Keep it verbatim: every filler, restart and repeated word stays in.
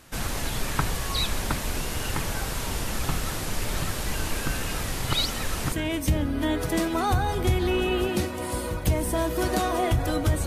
से जन्नत मांग ली, कैसा खुदा है तो बस